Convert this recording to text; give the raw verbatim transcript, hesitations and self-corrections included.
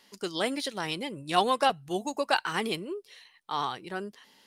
그 랭귀지 라인은 영어가 모국어가 아닌 어 이런